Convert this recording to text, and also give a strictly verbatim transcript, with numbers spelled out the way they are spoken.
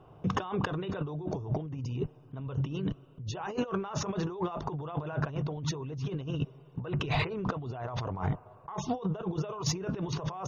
काम करने का लोगों को हुक्म दीजिए। नंबर तीन, जाहिल और नासमझ लोग आपको बुरा भला कहें तो उनसे उलझिए नहीं, बल्कि हिल्म का मुजाहरा फरमाएं। अफ़्व, दरगुजर और सीरत मुस्तफ़ा